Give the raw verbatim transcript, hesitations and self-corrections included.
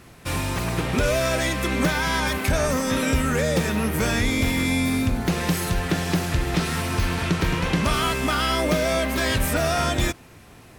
The blood ain't the right color in her veins. Mark my words, that sun you